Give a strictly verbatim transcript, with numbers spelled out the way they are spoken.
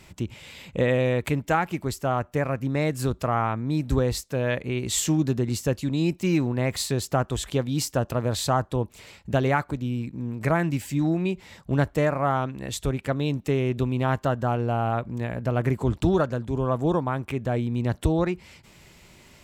Eh, Kentucky, questa terra di mezzo tra Midwest e sud degli Stati Uniti, un ex stato schiavista attraversato dalle acque di mh, grandi fiumi, una terra mh, storicamente dominata dalla, mh, dall'agricoltura, dal duro lavoro, ma anche dai minatori.